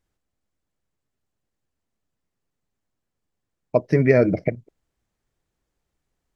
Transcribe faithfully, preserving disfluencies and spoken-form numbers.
حاطين بيها البحر.